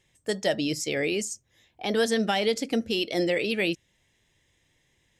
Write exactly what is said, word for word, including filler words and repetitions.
the W Series, and was invited to compete in their E-Race